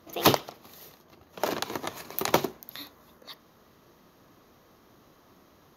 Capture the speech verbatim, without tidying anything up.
thing.